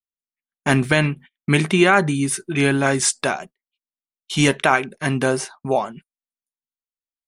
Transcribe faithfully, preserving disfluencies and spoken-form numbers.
And when Miltiades realized that, he attacked and thus won.